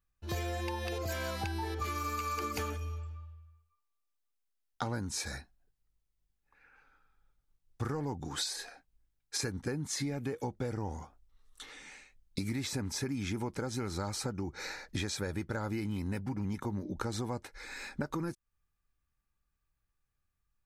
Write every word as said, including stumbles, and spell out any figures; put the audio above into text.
Alence. Prologus. Sentencia de opero. I když jsem celý život razil zásadu, že své vyprávění nebudu nikomu ukazovat, nakonec